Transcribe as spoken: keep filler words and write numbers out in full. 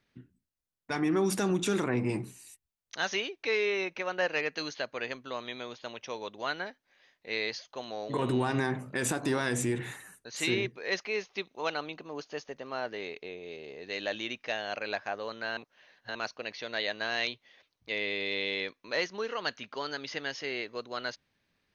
También me gusta mucho el reggae. Ah, sí, ¿qué, qué banda de reggae te gusta? Por ejemplo, a mí me gusta mucho Godwana. eh, es como un... Gondwana, esa te iba a decir. Sí, Sí. es que es tipo, bueno, a mí que me gusta este tema de, eh, de la lírica relajadona, además conexión a Yanai. Eh, es muy romanticón, a mí se me hace Godwana